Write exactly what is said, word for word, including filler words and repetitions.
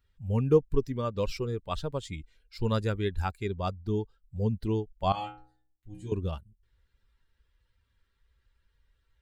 মণ্ডপ প্রতিমা দর্শনের পাশাপাশি শোনা যাবে ঢাকের বাদ্য, মন্ত্র, পাঠ, পুজোর গান।